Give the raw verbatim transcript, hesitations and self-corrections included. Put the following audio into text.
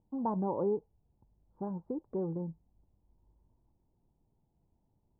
Bà nội! Francis kêu lên.